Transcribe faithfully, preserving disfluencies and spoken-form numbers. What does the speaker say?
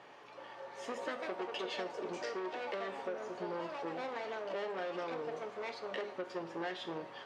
Sister publications include Air Forces Monthly, Airliner World, Airport International,